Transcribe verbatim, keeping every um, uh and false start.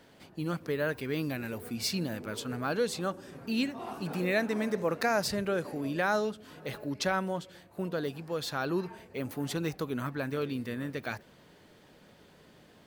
y no esperar que vengan a la oficina de personas mayores, sino ir itinerantemente por cada centro de jubilados, escuchamos junto al equipo de salud en función de esto que nos ha planteado el intendente Castillo.